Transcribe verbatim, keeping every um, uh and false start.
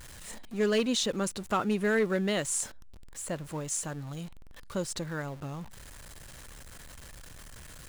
"Your ladyship must have thought me very remiss," said a voice suddenly, close to her elbow.